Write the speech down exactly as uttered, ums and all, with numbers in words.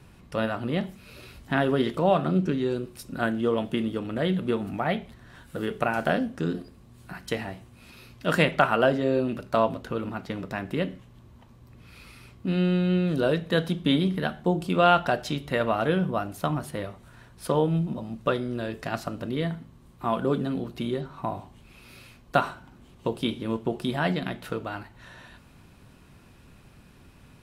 ตัวหลังนี้hai vậy có nó cứ dương vô lòng pin dùng mình đấy là vô một máy là việc pra tới cứ chạy hay ok ta lấy dương bật to một thôi làm hạt dương một thành tiết lấy tiêu chi phí cái đã Pokiwa cả chi theo vào đó hoàn xong hạt xèo xôm bấm pin nơi cả sẵn tận đĩa họ đôi năng ưu tía họ ta Poki nhưng mà Poki hai dương ai chơi bàn này